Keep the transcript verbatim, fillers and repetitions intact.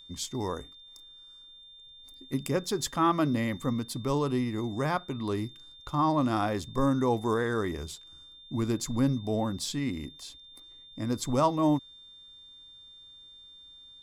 story. It gets its common name from its ability to rapidly colonize burned-over areas with its wind-borne seeds. And it's well known